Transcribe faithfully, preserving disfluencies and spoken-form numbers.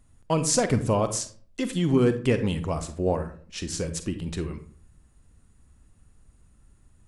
"On second thoughts, if you would get me a glass of water," she said, speaking to him.